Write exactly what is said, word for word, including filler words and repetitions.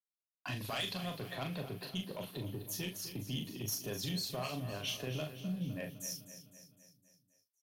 Ein weiterer bekannter Betrieb auf dem Bezirksgebiet ist der Süßwarenhersteller Immets.